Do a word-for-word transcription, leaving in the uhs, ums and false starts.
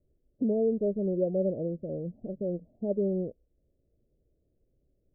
more than social media, more than anything, I think having